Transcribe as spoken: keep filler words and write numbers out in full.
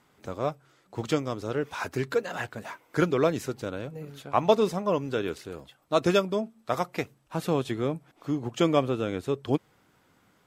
다가 국정감사를 받을 거냐 말 거냐 그런 논란이 있었잖아요. 네, 그렇죠. 안 받아도 상관없는 자리였어요. 그렇죠. 나 대장동 나갈게 하서 지금 그 국정감사장에서 돈